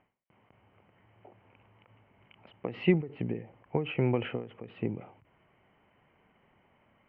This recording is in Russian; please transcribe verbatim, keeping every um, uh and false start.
Спасибо тебе, очень большое спасибо.